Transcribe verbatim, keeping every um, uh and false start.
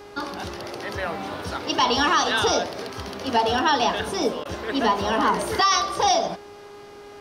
一百零二号一次，一百零二号两次，一百零二号三次。